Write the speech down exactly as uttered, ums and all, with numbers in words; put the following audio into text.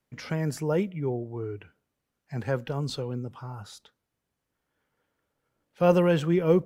translate your word and have done so in the past. Father, as we open